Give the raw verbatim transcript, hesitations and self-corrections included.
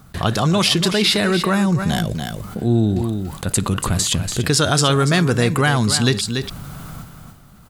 I, I'm not sure, do they share a ground now? now? Ooh, that's a good question. Because as I remember, their grounds lit... lit